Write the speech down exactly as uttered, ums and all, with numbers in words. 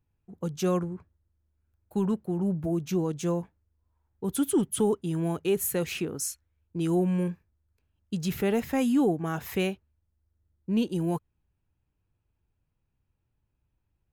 Ọjọ́rú. Kùrukùru bojú ọjọ́. Òtútù tó ìwọ̀n eight Celsius ni ó mú. Ìjì fẹ́rẹ́fẹ́ yóò máa fẹ́ ní ìwọ̀n